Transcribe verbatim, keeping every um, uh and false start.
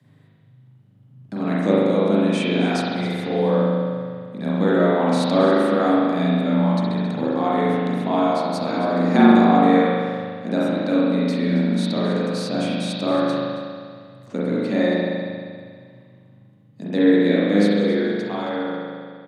And when I click open, it should ask me for, you know, where do I want to start from, and do I want to import audio from the file. Since I already have the audio, I definitely don't need to start it at the session start. Click OK. And there you go. Basically, your entire